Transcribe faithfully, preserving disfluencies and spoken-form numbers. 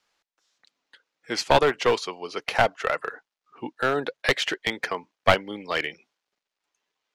His father Joseph was a cab driver, who earned extra income by moonlighting.